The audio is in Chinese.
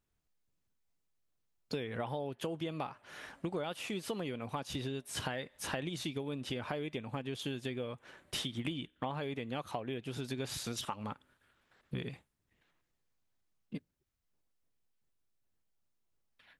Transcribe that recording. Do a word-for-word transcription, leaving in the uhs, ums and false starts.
对，然后周边吧，如果要去这么远的话，其实财财力是一个问题，还有一点的话就是这个体力，然后还有一点你要考虑的就是这个时长嘛。对，